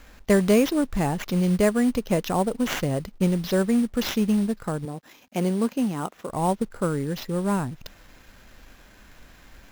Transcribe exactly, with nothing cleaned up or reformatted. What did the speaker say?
Their days were passed in endeavoring to catch all that was said, in observing the proceeding of the cardinal, and in looking out for all the couriers who arrived.